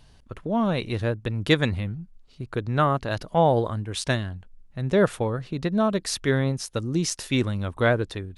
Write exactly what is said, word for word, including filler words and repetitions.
But why it had been given him he could not at all understand, and therefore he did not experience the least feeling of gratitude.